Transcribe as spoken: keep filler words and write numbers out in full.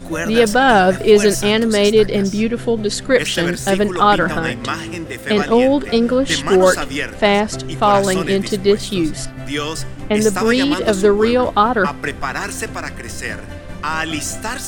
The above is an animated and beautiful description of an otter hunt, an old English sport fast falling into disuse, and the breed of the real otter